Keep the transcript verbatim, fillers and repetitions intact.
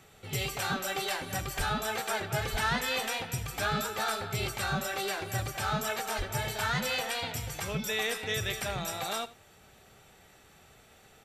ये कांवड़िया सब कांवड़ भर भर ला रहे हैं, गाँव गाँव के कांवड़िया सब कांवड़ भर भर ला रहे हैं। भोले तेरे काम